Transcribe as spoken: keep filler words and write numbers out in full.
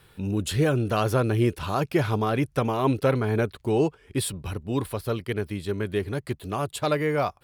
مجھے اندازہ نہیں تھا کہ ہماری تمام تر محنت کو اس بھرپور فصل کے نتیجے میں دیکھنا کتنا اچھا لگے گا۔